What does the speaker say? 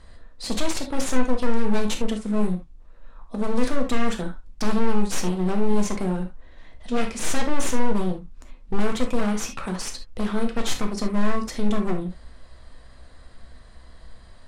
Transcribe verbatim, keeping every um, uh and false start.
suggested by something in the arrangement of the room, or the little doubter digging in the sea long years ago, that like a sudden sunbeam melted the icy crust behind which there was a royal tender room.